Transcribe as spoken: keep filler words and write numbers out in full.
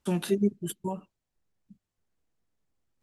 Santé, tout ça.